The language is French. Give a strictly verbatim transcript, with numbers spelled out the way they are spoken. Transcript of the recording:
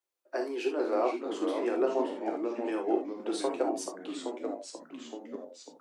Annie Genevard pour soutenir l'amendement numéro deux cent quarante-cinq.